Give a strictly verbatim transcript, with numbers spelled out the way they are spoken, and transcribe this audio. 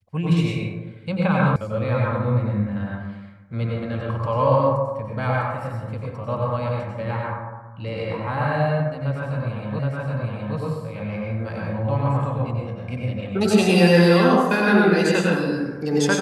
كل شيء. يمكن عندهم صيدلية عندهم من من من القطرات تتباع، تحس إن في قطرات مية بتتباع لحد مثلا يعني بص مثلا يعني بص يعني الموضوع مفتوح جدا جدا يعني. ماشي، هي اه فعلا العيشة في ال... يعني شكل